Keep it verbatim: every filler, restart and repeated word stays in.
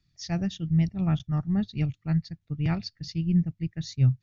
s'ha de sotmetre a les normes i als plans sectorials que siguin d'aplicació.